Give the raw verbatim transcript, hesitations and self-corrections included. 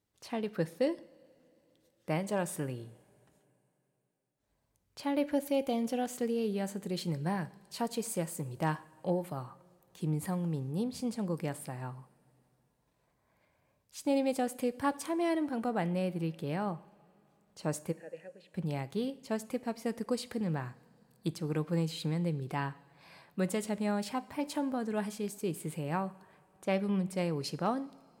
찰리 푸스, Dangerously. 찰리 푸스의 Dangerously에 이어서 들으신 음악 처치스였습니다. Over. 김성민님 신청곡이었어요. 신혜림의 저스트팝 참여하는 방법 안내해 드릴게요. 저스트팝에 하고 싶은 이야기, 저스트팝에서 듣고 싶은 음악 이쪽으로 보내주시면 됩니다. 문자 참여 샵 팔천 번으로 하실 수 있으세요. 짧은 문자에 오십 원,